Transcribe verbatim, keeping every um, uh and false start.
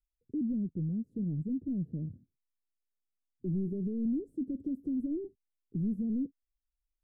ou directement sur erzen point f r. Vous avez aimé ce podcast Erzen? Vous allez